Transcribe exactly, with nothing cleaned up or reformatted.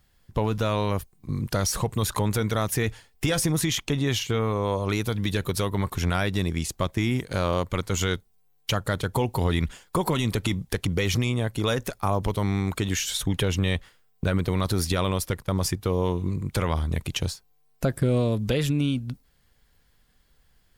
povedal, tá schopnosť koncentrácie. Ty asi musíš, keď ideš lietať, byť ako celkom akože najedený, vyspatý, pretože čaká ťa koľko hodín? Koľko hodín taký, taký bežný nejaký let, ale potom, keď už súťažne, dajme tomu na tú vzdialenosť, tak tam asi to trvá nejaký čas. Tak bežný